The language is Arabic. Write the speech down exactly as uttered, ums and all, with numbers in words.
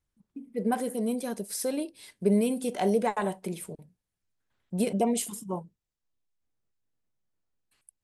في دماغك ان انت هتفصلي بان انت تقلبي على التليفون. دي ده مش فصلان.